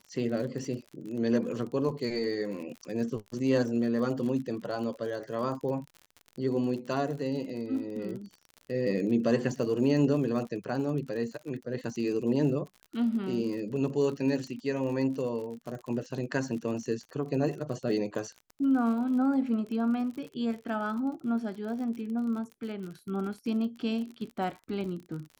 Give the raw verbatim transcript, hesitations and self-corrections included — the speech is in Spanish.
Sí, la verdad que sí. Me le- recuerdo que mm, en estos días me levanto muy temprano para ir al trabajo, llego muy tarde, eh, Ujú, eh, mi pareja está durmiendo, me levanto temprano, mi pareja, mi pareja sigue durmiendo ujú. y pues, no puedo tener siquiera un momento para conversar en casa, entonces creo que nadie la pasa bien en casa. No, no, definitivamente. Y el trabajo nos ayuda a sentirnos más plenos, no nos tiene que quitar plenitud.